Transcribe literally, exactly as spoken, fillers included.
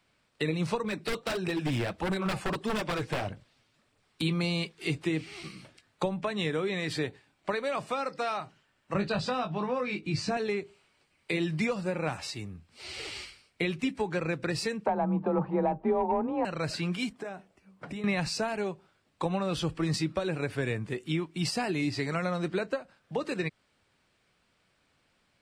en el informe total del día, ponen una fortuna para estar. Y mi este compañero viene y dice, primera oferta rechazada por Borghi, y sale el dios de Racing. El tipo que representa la mitología, la teogonía racinguista, tiene a Saro como uno de sus principales referentes. Y, y sale y dice que no hablaron de plata, vos te tenés